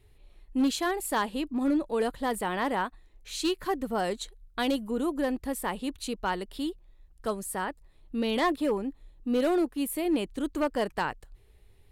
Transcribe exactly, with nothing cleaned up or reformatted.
निशाण साहिब म्हणून ओळखला जाणारा शीख ध्वज आणि गुरु ग्रंथ साहिबची पालखी कंसात मेणा घेऊन मिरवणुकीचे नेतृत्व करतात.